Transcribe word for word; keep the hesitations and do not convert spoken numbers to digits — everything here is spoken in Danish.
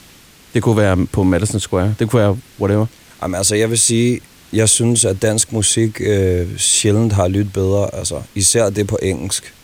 Det kunne være på Madison Square. Det kunne være whatever. Jamen, altså, jeg vil sige, jeg synes, at dansk musik øh, sjældent har lyttet bedre. Altså, især det på engelsk.